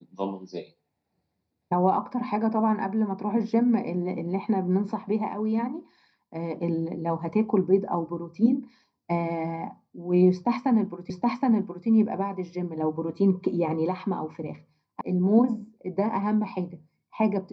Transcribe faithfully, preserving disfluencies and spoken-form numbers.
النظام الغذائي؟ هو أكتر حاجة طبعًا قبل ما تروح الgym ال اللي إحنا بننصح بيها أوي يعني، آآ ال لو هتاكل بيض أو بروتين، آآ ويستحسن البروتين يستحسن البروتين يبقى بعد الgym لو بروتين ك يعني لحمة أو فراخ. الموز ده أهم حاجة، حاجة